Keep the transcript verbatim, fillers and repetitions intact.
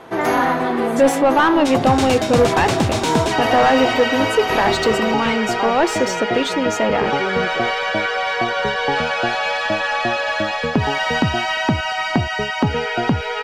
За словами відомої перукарки, металеві гребінці краще знімають з волосся статичний заряд.